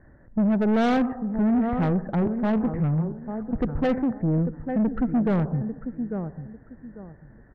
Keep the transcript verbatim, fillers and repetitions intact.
We have a large, green house outside the town with a pleasant view and a pretty garden.